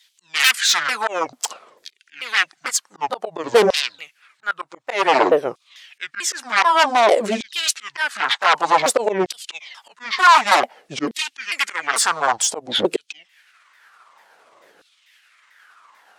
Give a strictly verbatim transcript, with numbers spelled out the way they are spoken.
Με άφησε λίγο, λίγο έτσι να το αποπερδεύσει, να το προπέρω. Επίσης μου λέγαμε βγήκες τριντάφυλλος κάπου εδώ στο γονούκι αυτό, ο οποίος λέγε γιατί πήγε και τρεμάσαν μόνο στα μπουζούκια του.